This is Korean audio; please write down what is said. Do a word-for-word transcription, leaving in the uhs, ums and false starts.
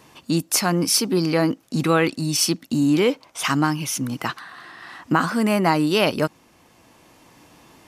이천십일년 일월 이십이일 사망했습니다. 마흔의 나이에